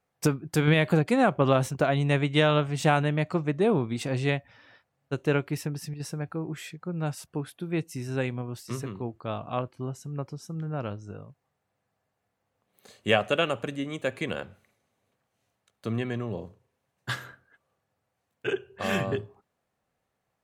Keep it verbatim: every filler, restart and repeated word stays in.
To, to by mě jako taky nenapadlo, já jsem to ani neviděl v žádném jako videu, víš, a že za ty roky si myslím, že jsem jako už jako na spoustu věcí ze zajímavosti mm-hmm. se koukal, ale tohle jsem, na to jsem nenarazil. Já teda na prdění taky ne. To mě minulo. A...